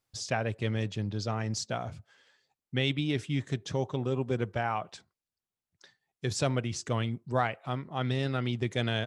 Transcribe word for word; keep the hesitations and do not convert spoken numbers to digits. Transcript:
static image and design stuff. Maybe if you could talk a little bit about if somebody's going, right, I'm I'm in, I'm either going to